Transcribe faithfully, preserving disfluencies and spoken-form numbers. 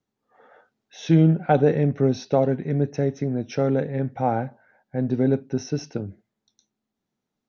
Soon other emperors started imitating the Chola Empire and developed the system.